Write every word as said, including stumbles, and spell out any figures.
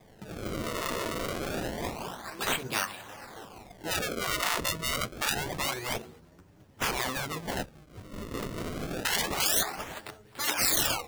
Listen, guy. Listen.